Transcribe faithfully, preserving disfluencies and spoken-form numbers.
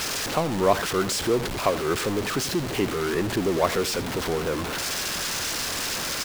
Tom Rockford spilled powder from a twisted paper into the water set before him.